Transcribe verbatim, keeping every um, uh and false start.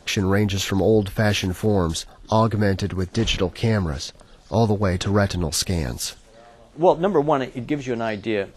ranges from old-fashioned forms, augmented with digital cameras, all the way to retinal scans. Well, number one, it gives you an idea